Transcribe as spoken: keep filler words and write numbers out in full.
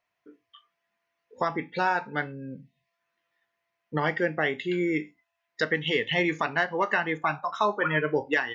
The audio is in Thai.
ความผิดพลาดมันน้อยเกินไปที่จะเป็นเหตุให้รีฟันได้เพราะว่าการรีฟันต้องเข้าไปในระบบใหญ่